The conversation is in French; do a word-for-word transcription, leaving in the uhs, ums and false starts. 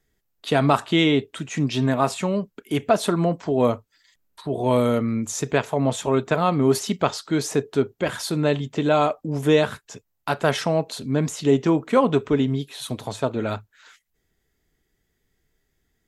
qui a marqué toute une génération, et pas seulement pour, pour euh, ses performances sur le terrain, mais aussi parce que cette personnalité-là, ouverte, attachante, même s'il a été au cœur de polémiques, son transfert de la